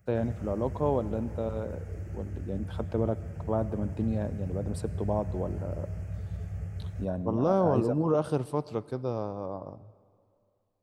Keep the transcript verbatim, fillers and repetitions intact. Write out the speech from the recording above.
يعني في العلاقة، ولا انت ولا يعني انت خدت بالك بعد ما الدنيا، يعني بعد ما سبتوا بعض، ولا يعني والله ع- هو عايز الأمور افهم. آخر فترة كده